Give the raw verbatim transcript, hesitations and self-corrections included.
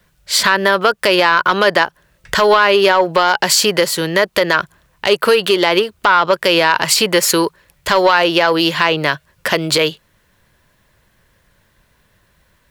ꯁꯥꯟꯅꯕ ꯀꯌꯥ ꯑꯃꯗ ꯊꯋꯥꯏ ꯌꯥꯎꯕ ꯑꯁꯤꯗꯁꯨ ꯅꯠꯇꯅ ꯑꯩꯈꯣꯏꯒꯤ ꯂꯥꯏꯔꯤꯛ ꯄꯥꯕ ꯀꯌꯥ ꯑꯁꯤꯗꯁꯨ ꯊꯋꯥꯏ ꯌꯥꯎꯏ ꯍꯥꯏꯅ ꯈꯟꯖꯩ꯫